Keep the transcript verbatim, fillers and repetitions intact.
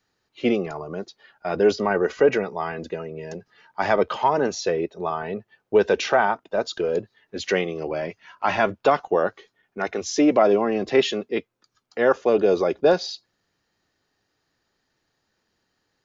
heating element. Uh, there's my refrigerant lines going in. I have a condensate line with a trap, that's good, is draining away. I have ductwork, and I can see by the orientation, it, airflow goes like this,